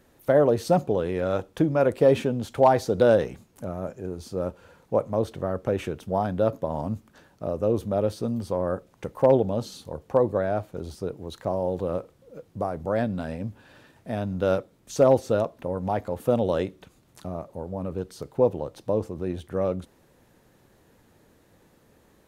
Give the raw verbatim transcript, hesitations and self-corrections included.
Fairly simply, uh, two medications twice a day uh, is uh, what most of our patients wind up on. Uh, those medicines are tacrolimus, or Prograf as it was called uh, by brand name, and uh, Cellcept or mycophenolate uh, or one of its equivalents, both of these drugs.